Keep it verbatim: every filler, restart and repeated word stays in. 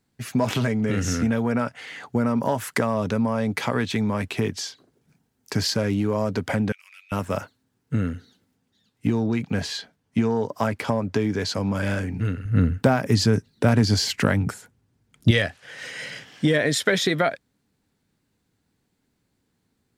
modelling this. Mm-hmm. You know, when I when I'm off guard, am I encouraging my kids to say, you are dependent on another? Mm. Your weakness, your I can't do this on my own. Mm-hmm. That is a that is a strength. Yeah. Yeah, especially if I,